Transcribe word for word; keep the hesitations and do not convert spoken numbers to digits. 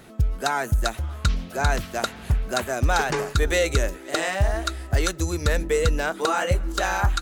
Gaza, Gaza, Gaza mad. Baby girl, eh? Are you doing men better now?